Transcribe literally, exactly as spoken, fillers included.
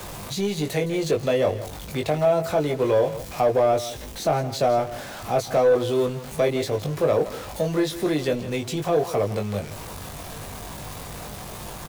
जि जिथाइनि जोबनायाव बिथाङा खालिबोल' आवाज, शहंशाह, आज का अर्जुन बायदि सावथुनफोराव अमरीश पुरीजों नैथि फाव खालामदोंमोन।